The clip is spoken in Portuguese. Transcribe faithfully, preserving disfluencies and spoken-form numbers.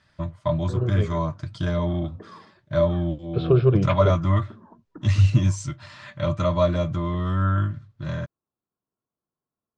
o famoso Por exemplo, P J, que é o, é pessoa o, o jurídica. trabalhador, isso, é o trabalhador